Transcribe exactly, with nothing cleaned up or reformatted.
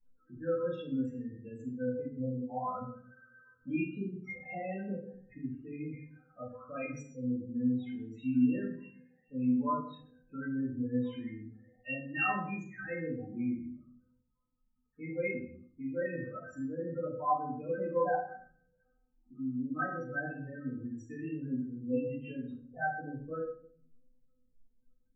if you're a Christian listening to this, and I think many are, we can tend to think of Christ and his ministry as he lived and he worked during his ministry, and now he's kind of waiting. He's waiting. He's waiting for us. He's waiting for the Father to say, okay, go back. You might just imagine him as he's sitting in his vintage, tapping his foot.